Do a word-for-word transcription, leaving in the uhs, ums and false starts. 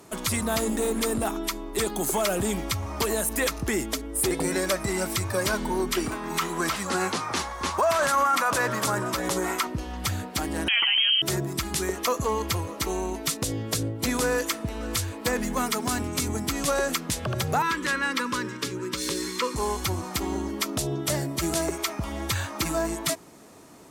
China endelela eko vala lingo oya stepe sekelela te Afrika yako baby niwe diwe oya wanga baby mani niwe manjana baby niwe oh oh oh oh niwe baby wanga mani iwe niwe banjana nga mani iwe niwe oh oh oh oh niwe niwe